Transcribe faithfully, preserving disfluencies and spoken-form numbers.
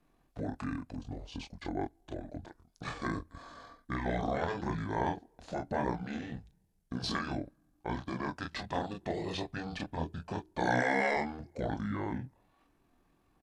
porque pues no, se escuchaba todo lo contrario. El horror en realidad fue para mí, en serio, al tener que chutarme toda esa pinche plática tan cordial,